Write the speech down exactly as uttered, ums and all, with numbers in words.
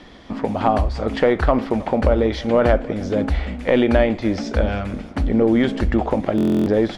From house. Actually, I come from compilation. What happens is that early nineties, um, you know, we used to do compilations. I used